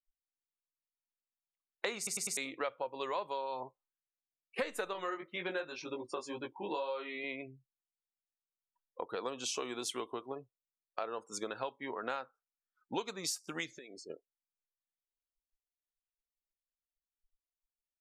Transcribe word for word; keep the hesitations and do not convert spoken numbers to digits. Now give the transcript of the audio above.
Eisi Rav Papa L'Rava. Okay, let me just show you this real quickly. I don't know if this is going to help you or not. Look at these three things here.